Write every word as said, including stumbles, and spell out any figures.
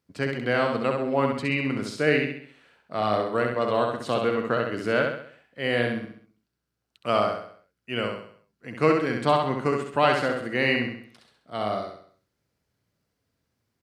taking down the number one team in the state, uh, ranked by the Arkansas Democrat Gazette. And, uh, you know, and, Coach, and talking with Coach Price after the game, uh,